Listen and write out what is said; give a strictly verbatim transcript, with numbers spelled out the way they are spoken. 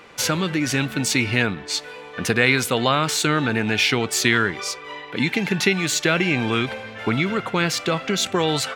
some of these infancy hymns, and today is the last sermon in this short series. But you can continue studying Luke when you request Doctor Sproul's